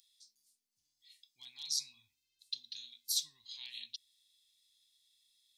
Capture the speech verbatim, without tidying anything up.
When Azuma took the Tsuru high-end